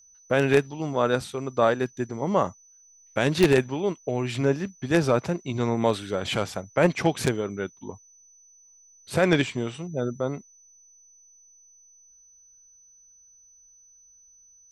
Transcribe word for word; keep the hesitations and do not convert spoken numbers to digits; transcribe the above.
Ben Red Bull'un varyasyonunu dahil et dedim ama bence Red Bull'un orijinali bile zaten inanılmaz güzel şahsen. Ben çok seviyorum Red Bull'u. Sen ne düşünüyorsun? Yani ben